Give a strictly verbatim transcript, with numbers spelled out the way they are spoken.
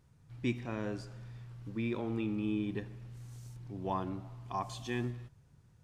because we only need one oxygen